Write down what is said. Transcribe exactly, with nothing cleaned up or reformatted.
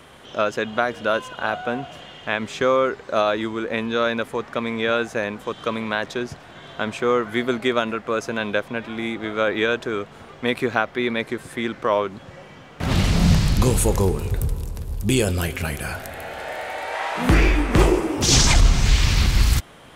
uh, setbacks does happen. I'm sure uh, you will enjoy in the forthcoming years and forthcoming matches. I'm sure we will give one hundred percent, and definitely we were here to make you happy, make you feel proud. Go for gold. Be a Knight Rider.